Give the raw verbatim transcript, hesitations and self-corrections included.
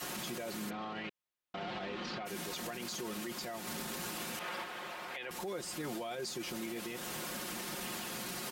In two thousand nine, uh, I started this running store in retail. And of course, there was social media then.